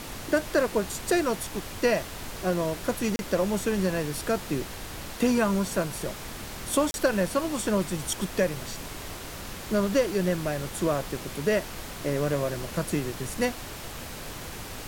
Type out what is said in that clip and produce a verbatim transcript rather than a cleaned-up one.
だったらこれちっちゃいのを作ってあの担いでいったら面白いんじゃないですかっていう提案をしたんですよ。そうしたらね、その年のうちに作ってありました。なのでよねんまえのツアーということで、えー、我々も担いでですね、